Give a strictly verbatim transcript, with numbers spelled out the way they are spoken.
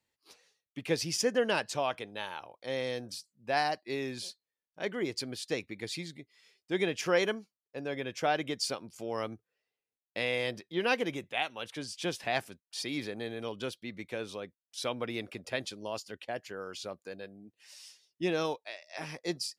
because he said they're not talking now. And that is, I agree, it's a mistake because he's they're going to trade him and they're going to try to get something for him. And you're not going to get that much because it's just half a season, and it'll just be because like somebody in contention lost their catcher or something. And, you know, it's